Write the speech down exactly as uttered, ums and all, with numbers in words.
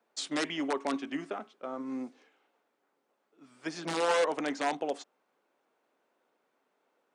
maybe you would want to do that. Um, this is more of an example of